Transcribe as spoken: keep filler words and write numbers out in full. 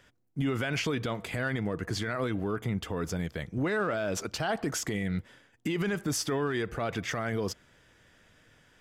you eventually don't care anymore because you're not really working towards anything. Whereas a tactics game, even if the story of Project Triangle is